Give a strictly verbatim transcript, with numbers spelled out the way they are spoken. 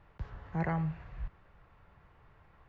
арам